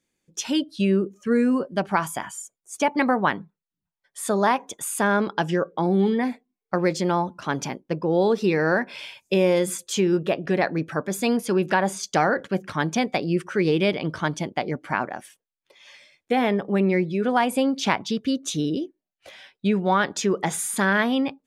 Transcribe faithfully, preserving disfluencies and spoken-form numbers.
take you through the process. Step number one, select some of your own original content. The goal here is to get good at repurposing. So we've got to start with content that you've created and content that you're proud of. Then when you're utilizing ChatGPT, you want to assign